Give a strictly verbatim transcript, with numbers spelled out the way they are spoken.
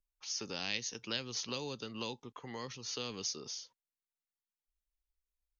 subsidized at levels lower than local commercial services.